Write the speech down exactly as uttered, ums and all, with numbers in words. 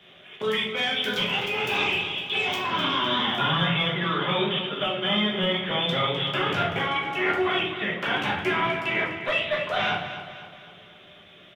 Pretty bastard. I am your host, the man they call Ghost. I'm a goddamn racist. I'm a goddamn piece of crap.